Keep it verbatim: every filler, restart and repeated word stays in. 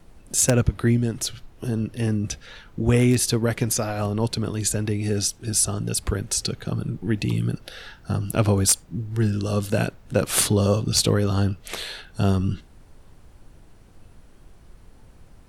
set up agreements and and ways to reconcile, and ultimately sending his his son, this prince, to come and redeem. And um, I've always really loved that that flow of the storyline. Um,